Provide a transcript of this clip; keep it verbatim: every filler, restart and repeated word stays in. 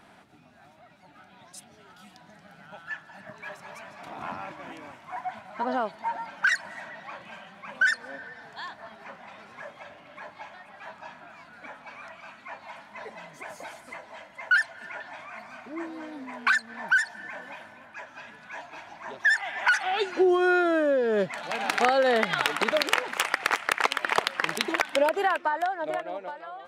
Apa sao? Uy, vale. ¿Pero no tira al palo? ¿No tira no, no, ningún palo? No, no, no.